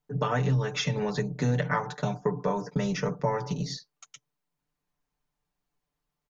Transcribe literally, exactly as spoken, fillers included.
The by-election was a good outcome for both major parties.